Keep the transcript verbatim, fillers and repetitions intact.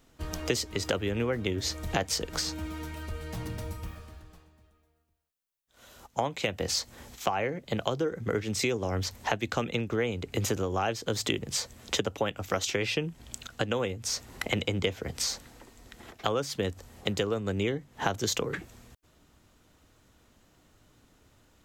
This is W N U R News at six. On campus, fire and other emergency alarms have become ingrained into the lives of students to the point of frustration, annoyance, and indifference. Ella Smith and Dylan Lanier have the story.